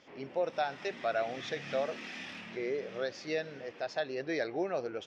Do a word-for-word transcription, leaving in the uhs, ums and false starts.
importante para un sector que recién está saliendo y algunos de los